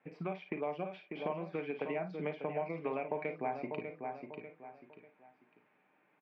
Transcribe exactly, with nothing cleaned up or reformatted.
Aquests dos filòsofs són els vegetarians més famosos de l'època clàssica.